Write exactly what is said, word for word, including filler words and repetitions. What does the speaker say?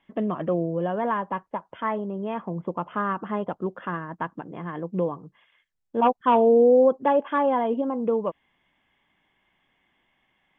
เป็นหมอดูแล้วเวลาตักจับไพ่ในแง่ของสุขภาพให้กับลูกค้าตักแบบเนี้ยค่ะลูกดวงแล้วเขาได้ไพ่อะไรที่มันดูแบบ